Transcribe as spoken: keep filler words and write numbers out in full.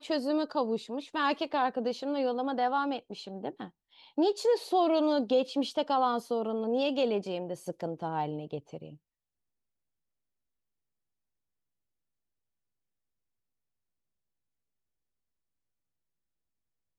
çözüme kavuşmuş ve erkek arkadaşımla yoluma devam etmişim, değil mi? Niçin sorunu, geçmişte kalan sorunu, niye geleceğimde sıkıntı haline getireyim?